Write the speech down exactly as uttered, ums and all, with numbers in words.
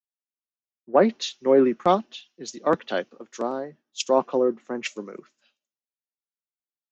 White Noilly Prat is the archetype of dry, straw-colored French vermouth.